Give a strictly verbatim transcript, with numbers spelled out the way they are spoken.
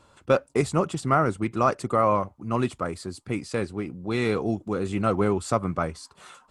But it's not just Mariners. We'd like to grow our knowledge base. As Pete says, we, we're all, as you know, we're all Southern based.